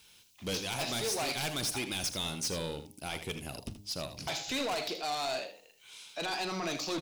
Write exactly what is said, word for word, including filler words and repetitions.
But I had I my like, I had my sleep mask on, so I couldn't help. So I feel like, uh, and I and I'm going to include